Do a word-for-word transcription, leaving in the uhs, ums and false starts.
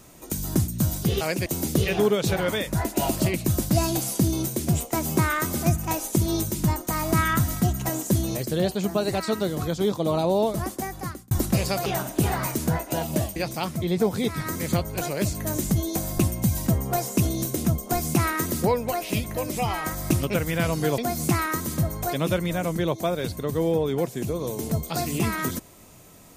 Qué duro es ser bebé. Sí. La historia de esto es un padre cachondo que cogió a su hijo, lo grabó. Exacto. Y ya está. Y le hizo un hit. Exacto, eso es. No terminaron bien los... Que no terminaron bien los padres. Creo que hubo divorcio y todo. ¿Ah, sí?